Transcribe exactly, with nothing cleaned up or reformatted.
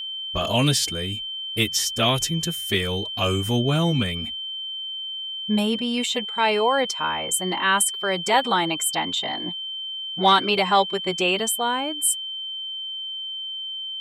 But honestly, it's starting to feel overwhelming. Maybe you should prioritize and ask for a deadline extension. Want me to help with the data slides?